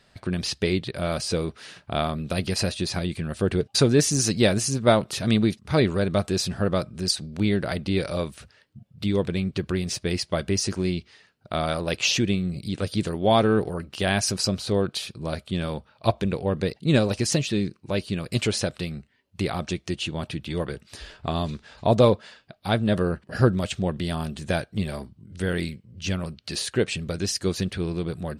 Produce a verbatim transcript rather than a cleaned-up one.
acronym SPADE. Uh, so um, I guess that's just how you can refer to it. So this is, yeah, this is about, I mean, we've probably read about this and heard about this weird idea of deorbiting debris in space by basically uh, like shooting like either water or gas of some sort, like, you know, up into orbit, you know, like essentially like, you know, intercepting the object that you want to deorbit. Um, although I've never heard much more beyond that, you know, very general description, but this goes into a little bit more